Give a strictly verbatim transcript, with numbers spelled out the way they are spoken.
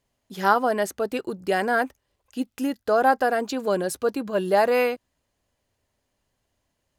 ह्या वनस्पती उद्यानांत कितलीं तरातरांचीं वनस्पती भल्ल्या रे!